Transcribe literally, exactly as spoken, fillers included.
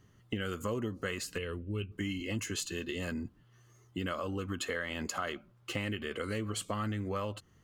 you know, the voter base there would be interested in, you know, a libertarian type candidate? Are they responding well to